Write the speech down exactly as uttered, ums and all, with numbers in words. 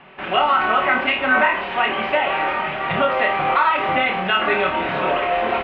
Well, Hook, I'm taking her back, just like you said. And Hook said, I said nothing of the sort.